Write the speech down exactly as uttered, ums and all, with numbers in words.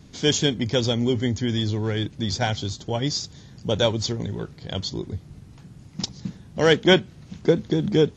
efficient because I'm looping through these array, these hashes twice, but that would certainly work, absolutely. All right, good, good, good, good.